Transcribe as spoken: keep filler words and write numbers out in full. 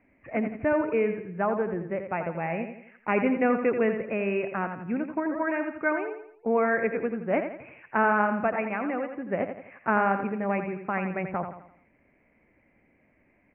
And so is Zelda the Zit, by the way. I didn't know if it was a um, unicorn horn I was growing or if it was a zit, um, but I now know it's a zit, uh, even though I do find myself